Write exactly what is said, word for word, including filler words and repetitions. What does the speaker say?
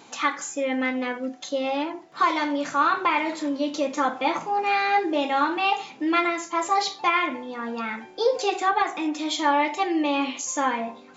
تقصیر من نبود که. حالا میخوام براتون یک کتاب بخونم به نام من از پسش برمیآیم. این کتاب از انتشارات مهرساه.